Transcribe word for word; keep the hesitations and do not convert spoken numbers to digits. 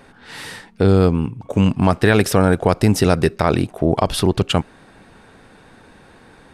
cu materiale extraordinare, cu atenție la detalii, cu absolut tot ce am